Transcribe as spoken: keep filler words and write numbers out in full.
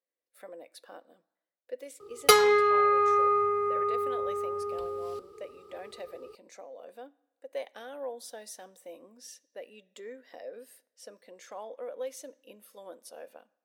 from an ex-partner. But this isn't entirely true. There are definitely things going on that you don't have any control over, but there are also some things that you do have some control or at least some influence over.